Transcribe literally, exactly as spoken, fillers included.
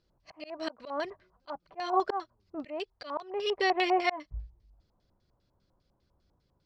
हे भगवान! अब क्या होगा? ब्रेक काम नहीं कर रहे हैं।